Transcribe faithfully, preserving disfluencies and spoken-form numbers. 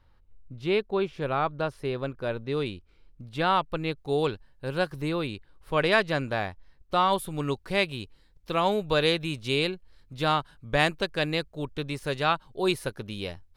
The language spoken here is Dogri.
जे कोई शराब दा सेवन करदे होई जां अपने कोल रखदे होई फड़ेआ जंदा ऐ, तां उस मनुक्खै गी त्र'ऊं ब'रें दी जेल जां बैंत कन्नै कुट्ट दी स'जा होई सकदी ऐ।